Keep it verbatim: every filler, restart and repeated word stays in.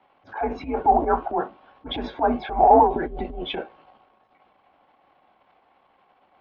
Kaisiapo Airport, which has flights from all over Indonesia.